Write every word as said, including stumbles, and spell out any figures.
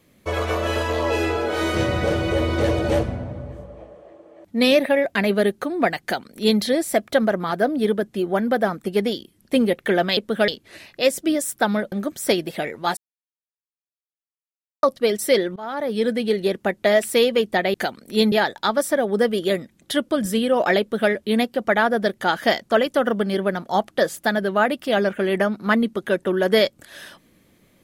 நேயர்கள் அனைவருக்கும் வணக்கம். இன்று செப்டம்பர் மாதம் இருபத்தி ஒன்பதாம் தேதி திங்கட்கிழமை. எஸ்பிஎஸ் தமிழ் எங்கும் செய்திகள். சவுத் வேல்ஸில் வார இறுதியில் ஏற்பட்ட சேவை தடைக்கம் இந்தியால் அவசர உதவி எண் ட்ரிபிள் ஜீரோ அழைப்புகள் இணைக்கப்படாததற்காக தொலைத்தொடர்பு நிறுவனம் ஆப்டஸ் தனது வாடிக்கையாளர்களிடம் மன்னிப்பு கேட்டுள்ளது.